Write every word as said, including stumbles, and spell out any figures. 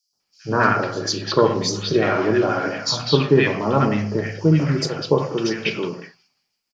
Nata per gli scopi industriali dell'area, assolveva malamente quelli di trasporto viaggiatori.